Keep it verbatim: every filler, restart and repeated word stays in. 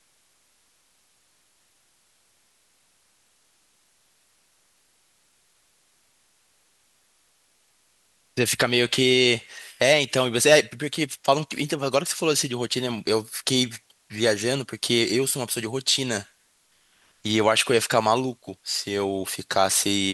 Você fica meio que. É, então, e você. É, porque falam que. Então, agora que você falou assim de rotina, eu fiquei viajando porque eu sou uma pessoa de rotina. E eu acho que eu ia ficar maluco se eu ficasse